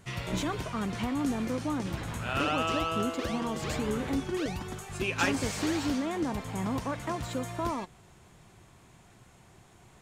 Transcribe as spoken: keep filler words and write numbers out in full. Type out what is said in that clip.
Jump on panel number one. Uh, it will take you to panels two and three. See, Jump I... as soon as you land on a panel, or else you'll fall.